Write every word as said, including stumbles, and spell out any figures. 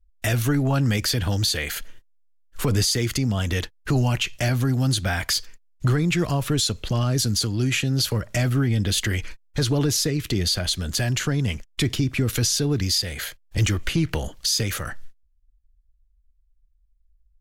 everyone makes it home safe. For the safety-minded who watch everyone's backs, Grainger offers supplies and solutions for every industry, as well as safety assessments and training to keep your facilities safe and your people safer.